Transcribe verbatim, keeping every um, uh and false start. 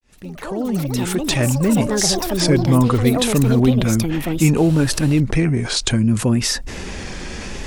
Been calling you for ten minutes, said Marguerite from her window, in almost an imperious tone of voice.